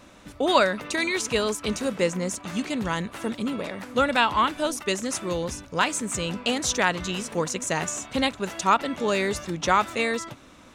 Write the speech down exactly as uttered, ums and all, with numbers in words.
Or turn your skills into a business you can run from anywhere. Learn about OnPost business rules, licensing, and strategies for success. Connect with top employers through job fairs,